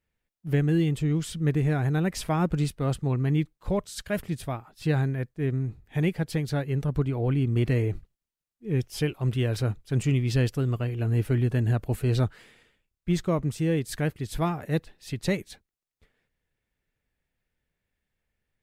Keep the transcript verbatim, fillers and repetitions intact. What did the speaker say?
være med i interviews med det her. Han har ikke svaret på de spørgsmål, men i et kort skriftligt svar siger han, at øh, han ikke har tænkt sig at ændre på de årlige middage, øh, selvom de altså sandsynligvis er i strid med reglerne ifølge den her professor. Biskoppen siger i et skriftligt svar, at, citat,